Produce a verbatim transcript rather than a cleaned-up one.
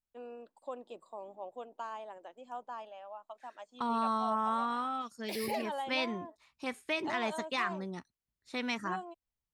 เป็นคนเก็บของของคนตายหลังจากที่เขาตายแล้วอะเขาทำอาชีพอ๋อนี้กับพ่อเขาอะ เคยดูเฮ อะไรนะฟเว่นเฮฟเว่นเอออะไรสักอย่าเออใช่งหนึ่งอะใช่ไหมคะเรื่องนี้